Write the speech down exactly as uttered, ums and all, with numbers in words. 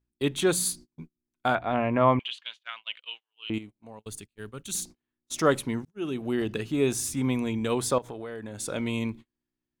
it just I, I know I'm just gonna sound like overly moralistic here, but just strikes me really weird that he has seemingly no self awareness. I mean,